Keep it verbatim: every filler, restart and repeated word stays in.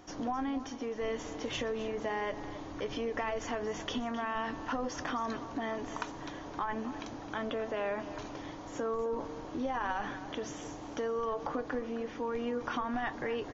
Wanted to do this to show you that if you guys have this camera, post comments on under there. So yeah, just did a little quick review for you. Comment, rate,